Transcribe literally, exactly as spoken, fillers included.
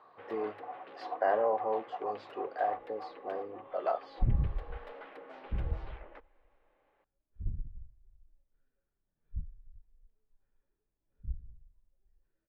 The Sparrow House was to act as my palace.